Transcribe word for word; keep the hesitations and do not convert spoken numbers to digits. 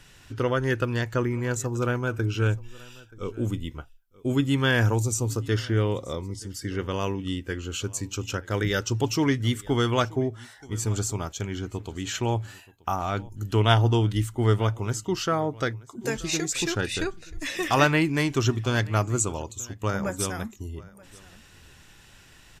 Filtrovanie je tam nejaká línia samozrejme, takže uvidíme. Uvidíme, hrozne som sa tešil, myslím si, že veľa ľudí, takže všetci, čo čakali a čo počuli dívku ve vlaku, myslím, že sú nadšení, že toto vyšlo. A kto náhodou dívku ve vlaku neskúšal, tak, tak určite vyskúšajte. Šup, šup. Ale nie je to, že by to nejak nadväzovalo, to sú úplne oddelené knihy.